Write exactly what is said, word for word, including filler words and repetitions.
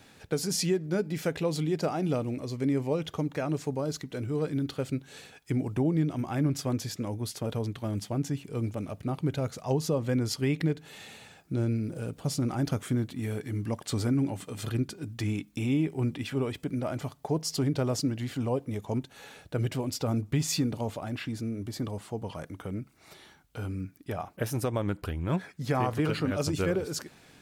Das ist hier ne, die verklausulierte Einladung. Also wenn ihr wollt, kommt gerne vorbei. Es gibt ein HörerInnen-Treffen im Odonien am einundzwanzigsten August zweitausenddreiundzwanzig, irgendwann ab nachmittags, außer wenn es regnet. Einen äh, passenden Eintrag findet ihr im Blog zur Sendung auf vrind punkt de und ich würde euch bitten, da einfach kurz zu hinterlassen, mit wie vielen Leuten ihr kommt, damit wir uns da ein bisschen drauf einschießen, ein bisschen drauf vorbereiten können. Ähm, ja. Essen soll man mitbringen, ne? Ja, wäre schon. Also ich werde, es,